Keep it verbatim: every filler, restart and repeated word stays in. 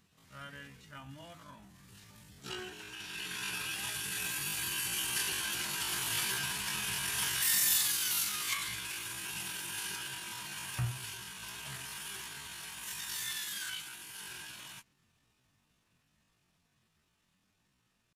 Para el chamorro.